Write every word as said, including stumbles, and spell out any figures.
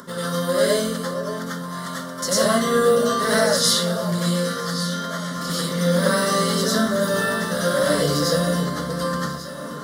Turn your past your knees, keep your eyes on the horizon.